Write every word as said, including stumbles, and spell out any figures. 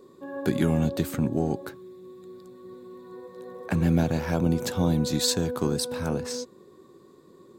but you're on a different walk. And no matter how many times you circle this palace,